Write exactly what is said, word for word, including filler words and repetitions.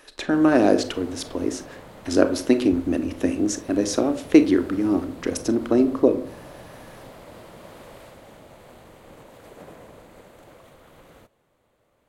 to turn my eyes toward this place, as I was thinking of many things, and I saw a figure beyond, dressed in a plain cloak.